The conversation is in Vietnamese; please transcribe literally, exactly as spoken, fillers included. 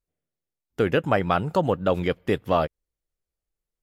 Tôi rất may mắn có một đồng nghiệp tuyệt vời.